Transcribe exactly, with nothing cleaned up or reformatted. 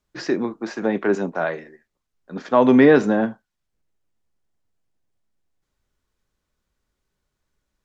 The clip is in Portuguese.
Você, você vai apresentar ele? É no final do mês, né?